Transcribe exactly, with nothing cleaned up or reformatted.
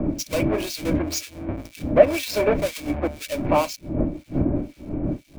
Languages are different. Languages are different when you put impossible.